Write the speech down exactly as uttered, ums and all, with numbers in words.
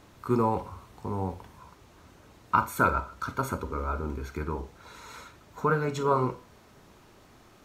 具のこの厚さが、硬さとかがあるんですけど、これが一番